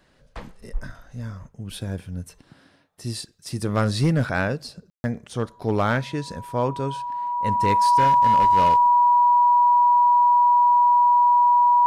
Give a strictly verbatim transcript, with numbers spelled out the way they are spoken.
Ja, ja, hoe beschrijven we het? Het, is, het ziet er waanzinnig uit. Het zijn een soort collages en foto's en teksten en ook wel